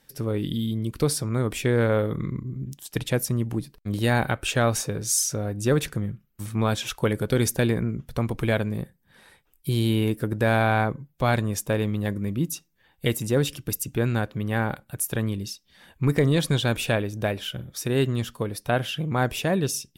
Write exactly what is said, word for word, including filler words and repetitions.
и никто со мной вообще встречаться не будет. Я общался с девочками в младшей школе, которые стали потом популярные. И когда парни стали меня гнобить, эти девочки постепенно от меня отстранились. Мы, конечно же, общались дальше. В средней школе, старшей мы общались,